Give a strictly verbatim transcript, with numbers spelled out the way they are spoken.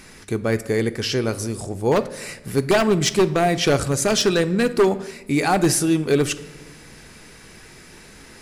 משקי בית כאלה קשה להחזיר חובות, וגם למשקי בית שההכנסה שלהם נטו היא עד עשרים אלף שקלים.